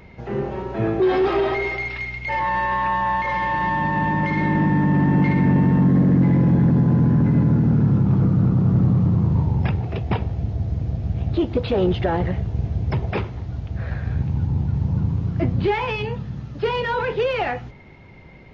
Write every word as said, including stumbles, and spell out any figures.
Keep the change, driver. Jane! Jane, over here!